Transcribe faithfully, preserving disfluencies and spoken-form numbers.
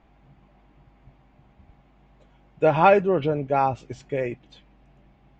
The hydrogen gas escaped.